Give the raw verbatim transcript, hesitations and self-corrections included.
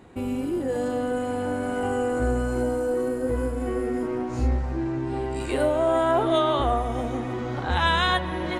You're all I need.